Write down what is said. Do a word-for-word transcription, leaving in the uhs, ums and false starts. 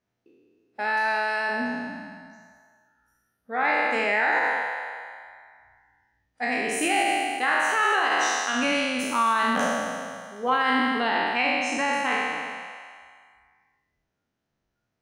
Uh, right there. Okay, you see it? That's how much I'm going to use on one leg, okay? So that's like